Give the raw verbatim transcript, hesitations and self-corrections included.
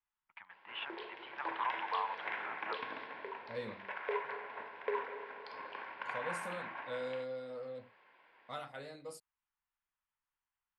ريكومنديشن نبتدي ناخد خطوه بقى على طول. يلا ايوه خلاص تمام. آه انا حاليا بس